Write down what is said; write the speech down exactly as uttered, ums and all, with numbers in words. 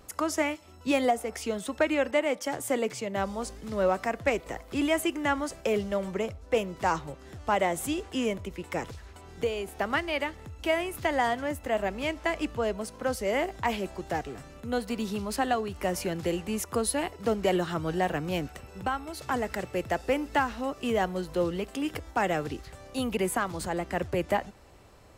C y en la sección superior derecha seleccionamos Nueva carpeta y le asignamos el nombre Pentaho para así identificarla. De esta manera queda instalada nuestra herramienta y podemos proceder a ejecutarla. Nos dirigimos a la ubicación del disco C donde alojamos la herramienta. Vamos a la carpeta Pentaho y damos doble clic para abrir. Ingresamos a la carpeta